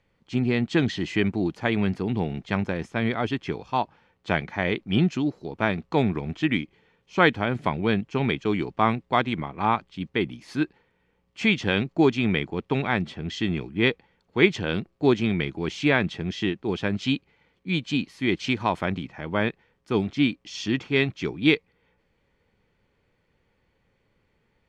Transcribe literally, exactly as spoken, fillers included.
今天正式宣布，蔡英文总统将在三月二十九号展开民主伙伴共荣之旅，率团访问中美洲友邦瓜地马拉及贝里斯，去程过境美国东岸城市纽约，回程过境美国西岸城市洛杉矶，预计四月七号返抵台湾，总计十天九夜。